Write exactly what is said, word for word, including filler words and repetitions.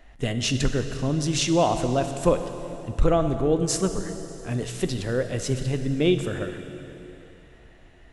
Then she took her clumsy shoe off her left foot and put on the golden slipper, and it fitted her as if it had been made for her.